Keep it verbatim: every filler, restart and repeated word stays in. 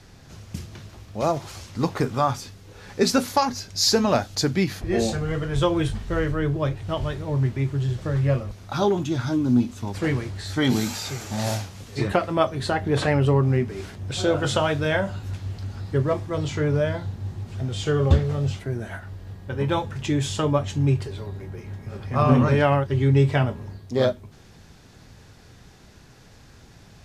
Well, look at that. Is the fat similar to beef? It is or? similar, but it's always very, very white. Not like ordinary beef, which is very yellow. How long do you hang the meat for? Three weeks. Three weeks. Yeah. You yeah. cut them up exactly the same as ordinary beef. The silver side there, your rump runs through there, and the sirloin runs through there. But they don't produce so much meat as ordinary beef. You know, oh, they, right. they are a unique animal. Yeah.